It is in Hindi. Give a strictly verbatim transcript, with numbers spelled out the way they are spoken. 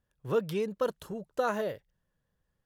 वह गेंद पर थूकता है।